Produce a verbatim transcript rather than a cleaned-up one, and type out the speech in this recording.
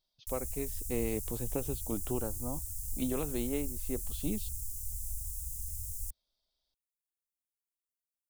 los parques, eh, pues estas esculturas, ¿no? Y yo las veía y decía, pues sí,